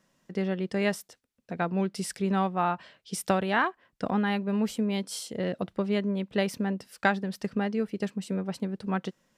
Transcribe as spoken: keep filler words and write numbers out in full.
Jeżeli to jest taka multiscreenowa historia, to ona jakby musi mieć odpowiedni placement w każdym z tych mediów i też musimy właśnie wytłumaczyć.